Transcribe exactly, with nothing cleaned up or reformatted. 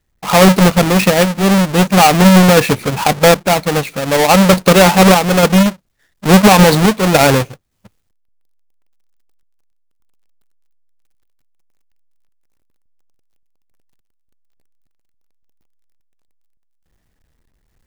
حاولت ما اخلوش يعجن بيطلع منه ناشف، الحبايه بتاعته ناشفه. لو عندك طريقه حلوه اعملها بيه ويطلع مظبوط قول لي عليها.